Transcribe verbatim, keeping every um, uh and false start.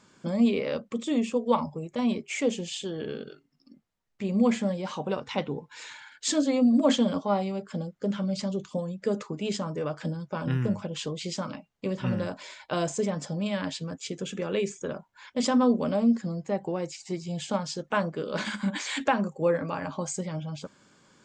可能也不至于说挽回，但也确实是比陌生人也好不了太多。甚至于陌生人的话，因为可能跟他们相处同一个土地上，对吧？可能反而能更嗯快的熟悉上来，因为他们嗯的呃思想层面啊什么，其实都是比较类似的。那相反我呢，可能在国外其实已经算是半个半个国人吧，然后思想上是。